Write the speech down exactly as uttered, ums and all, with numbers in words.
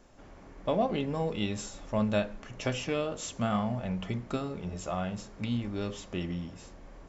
but what we know is from that pretentious smile and twinkle in his eyes Lee loves babies